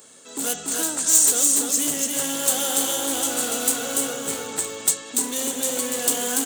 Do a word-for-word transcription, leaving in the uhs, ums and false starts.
समझ